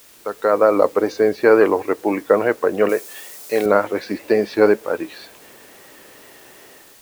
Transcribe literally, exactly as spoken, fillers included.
destacada la presencia de los republicanos españoles en la resistencia de París.